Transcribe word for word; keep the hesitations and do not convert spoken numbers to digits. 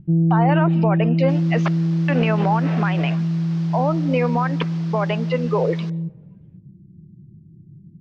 Shire of Boddington is to Newmont Mining. Owned Newmont Boddington Gold.